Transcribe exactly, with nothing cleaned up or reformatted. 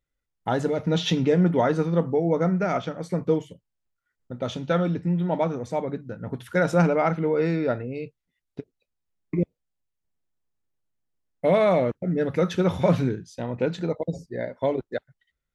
عايزه بقى تنشن جامد وعايزه تضرب بقوه جامده عشان اصلا توصل. فانت عشان تعمل الاثنين دول مع بعض تبقى صعبه جدا. انا كنت فاكرها سهله بقى، عارف اللي هو ايه يعني ايه. اه لا، هي ما طلعتش كده خالص يعني، ما طلعتش كده خالص يعني خالص يعني.